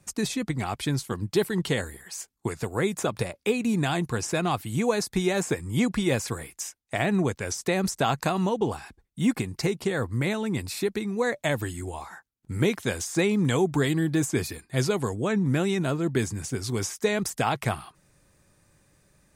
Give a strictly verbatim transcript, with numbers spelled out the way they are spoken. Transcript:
to shipping options from different carriers, with rates up to eighty-nine percent off U S P S and U P S rates. And with the Stamps dot com mobile app, you can take care of mailing and shipping wherever you are. Make the same no-brainer decision as over one million other businesses with Stamps dot com.